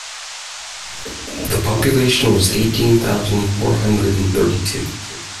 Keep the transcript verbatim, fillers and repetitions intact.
The population was eighteen thousand four hundred thirty-two.